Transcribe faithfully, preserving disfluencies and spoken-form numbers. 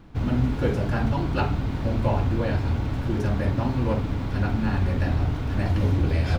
มันเกิดจากการต้องปรับองค์กรด้วยครับคือจำเป็นต้องลดพนักงานในแต่ละแผนกลงอยู่แล้ว